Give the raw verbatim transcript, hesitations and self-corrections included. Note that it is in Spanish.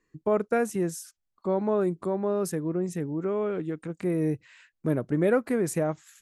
importa si es cómodo, incómodo, seguro, inseguro, yo creo que, bueno, primero que sea f